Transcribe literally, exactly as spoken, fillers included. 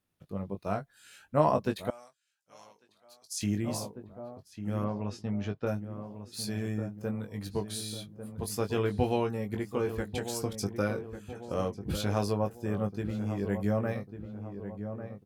nebo tak. No a teďka series, jo, vlastně můžete si ten Xbox v podstatě libovolně, kdykoliv, jak čas to chcete, přehazovat ty jednotlivé regiony.